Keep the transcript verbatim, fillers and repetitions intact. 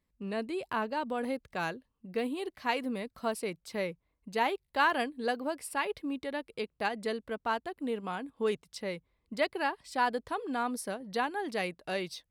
नदी आगाँ बढ़ैत काल गहींर खाधिमे खसैत छै जाहिक कारण लगभग साठि मीटरक एकटा जलप्रपातक निर्माण होइत छै जकरा शादथम नामसँ जानल जाइत अछि।